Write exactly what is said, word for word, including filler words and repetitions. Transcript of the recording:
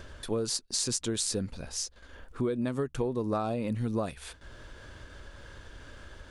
'Twas Sister Simplice, who had never told a lie in her life.